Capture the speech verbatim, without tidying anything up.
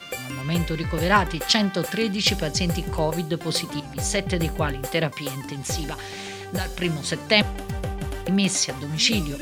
Al momento ricoverati centotredici pazienti Covid positivi, sette dei quali in terapia intensiva. Dal primo settembre rimessi a domicilio